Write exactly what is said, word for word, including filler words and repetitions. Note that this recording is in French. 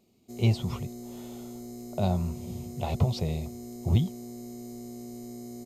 et essoufflé. Euh, la réponse est oui.